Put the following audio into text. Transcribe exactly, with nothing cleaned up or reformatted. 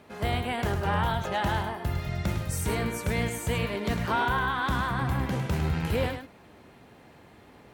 Thinking about you since receiving your card.